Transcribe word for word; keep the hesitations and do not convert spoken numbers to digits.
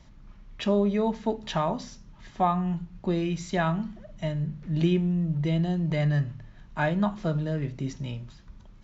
Chong You Fook Charles Fang Guixiang and Lim Denan Denon are you not familiar with these names